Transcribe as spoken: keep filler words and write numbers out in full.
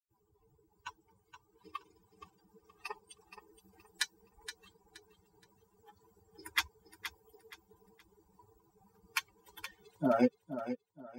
All right, all right, all right.